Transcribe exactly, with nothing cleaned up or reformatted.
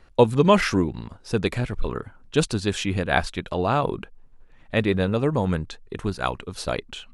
"Of the mushroom," said the caterpillar, just as if she had asked it aloud, and in another moment it was out of sight.